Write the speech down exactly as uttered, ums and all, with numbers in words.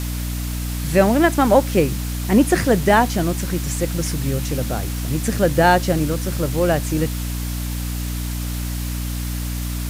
ואומרים לעצמם, אוקיי, אני צריך לדעת שאני לא צריך להתעסק בסוגיות של הבית. אני צריך לדעת שאני לא צריך לבוא להציל את